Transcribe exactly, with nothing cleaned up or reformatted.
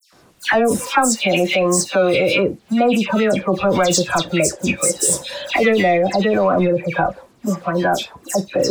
I don't fancy anything, so it, it may be coming up to a point where I just have to make some choices. I don't know. I don't know what I'm going to pick up. We'll find out, I suppose.